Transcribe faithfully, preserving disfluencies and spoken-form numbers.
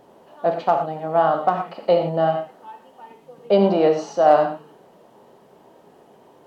of travelling around. Back in uh, India's uh,